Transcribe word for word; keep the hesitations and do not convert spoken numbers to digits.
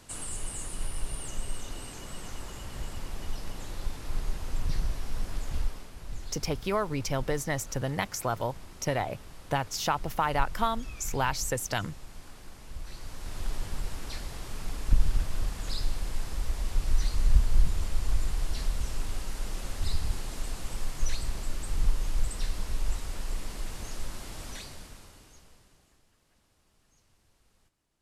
To take your retail business to the next level today. That's shopify.com slash system.